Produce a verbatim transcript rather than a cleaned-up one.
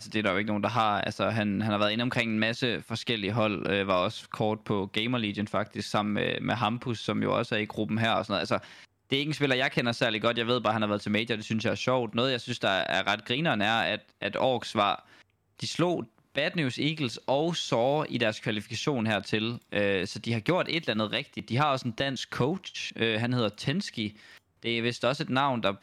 Så det er der jo ikke nogen, der har. Altså, han, han har været inde omkring en masse forskellige hold. Øh, var også kort på Gamer Legion faktisk, sammen med, med Hampus, som jo også er i gruppen her og sådan noget. Altså, det er ikke en spiller, jeg kender særlig godt. Jeg ved bare, at han har været til Major. Det synes jeg er sjovt. Noget, jeg synes, der er ret grineren, er, at, at Orks var... De slog Bad News Eagles og Saw i deres kvalifikation hertil. Øh, så de har gjort et eller andet rigtigt. De har også en dansk coach. Øh, han hedder Tensky. Det er vist også et navn, der